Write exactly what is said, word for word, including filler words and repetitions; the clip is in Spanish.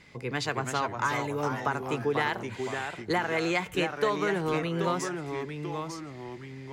o que me haya pasado, me haya pasado algo, algo en particular. particular. La realidad es que, todos, los domingos, todos los domingos